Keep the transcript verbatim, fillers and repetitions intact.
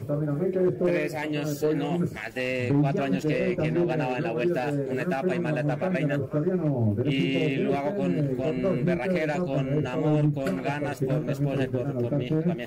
Tres años, no, más de cuatro años que, que no ganaba en la Vuelta una etapa y más la etapa reina. Y lo hago con, con berraquera, con amor, con ganas por mi esposa y por, por mí también.